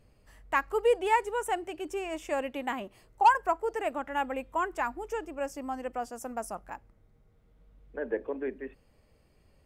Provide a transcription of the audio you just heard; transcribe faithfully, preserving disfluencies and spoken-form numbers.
ताकू भी दिज्व सेमती किसी श्योरिटी ना कौन प्रकृति में घटनावली कौन चाहूँ श्रीमंदिर प्रशासन बा सरकार ना देखो